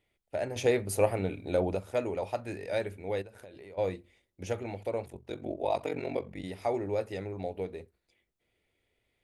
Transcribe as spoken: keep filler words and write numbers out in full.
فانا شايف بصراحه ان لو دخلوا لو حد عرف ان هو يدخل الاي اي بشكل محترم في الطب، واعتقد ان هم بيحاولوا دلوقتي يعملوا الموضوع ده.